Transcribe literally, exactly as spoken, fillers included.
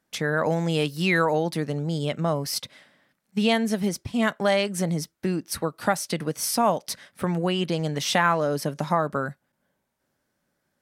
only a year older than me at most. The ends of his pant legs and his boots were crusted with salt from wading in the shallows of the harbor.